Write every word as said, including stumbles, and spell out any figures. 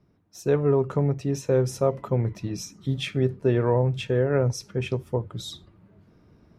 Several committees have subcommittees, each with their own chair and special focus.